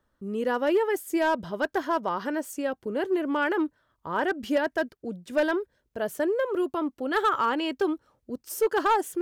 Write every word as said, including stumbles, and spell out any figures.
निरवयवस्य भवतः वाहनस्य पुनर्निर्माणम् आरभ्य तत् उज्ज्वलं, प्रसन्नं रूपं पुनः आनेतुम् उत्सुकः अस्मि।